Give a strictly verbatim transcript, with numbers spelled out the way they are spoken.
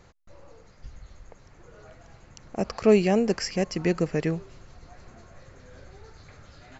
открой яндекс я тебе говорю